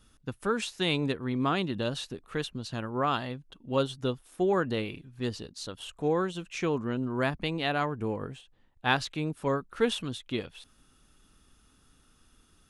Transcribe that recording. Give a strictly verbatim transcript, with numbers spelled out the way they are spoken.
The first thing that reminded us that Christmas had arrived was the four-day visits of scores of children rapping at our doors, asking for Christmas gifts.